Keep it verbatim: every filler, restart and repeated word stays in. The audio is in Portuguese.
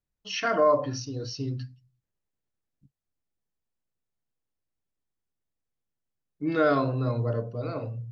xarope, assim, eu sinto. Não, não, Guarapá não.